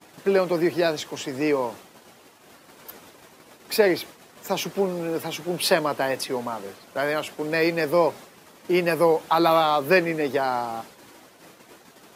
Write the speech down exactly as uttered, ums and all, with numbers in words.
πλέον το δύο χιλιάδες είκοσι δύο, ξέρεις, θα σου πουν, θα σου πουν ψέματα έτσι οι ομάδες. Δηλαδή να σου πούν ναι, είναι εδώ, είναι εδώ, αλλά δεν είναι για,